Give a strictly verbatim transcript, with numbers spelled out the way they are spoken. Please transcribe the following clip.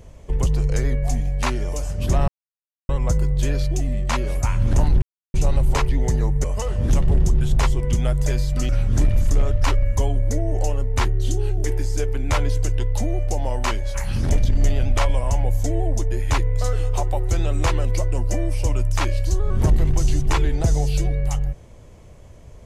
What's the A P? Yeah. Slide like a jet ski. Yeah. I'm tryna fuck you on your butt. Chopper with this girl, so do not test me. With the flood drip, go woo on a bitch. fifty-seven ninety, spent the coupe on my wrist. Multi-million dollar, I'm a fool with the hits. Hop off in the lemon, drop the roof, show the tits. Poppin', but you really not gon' shoot.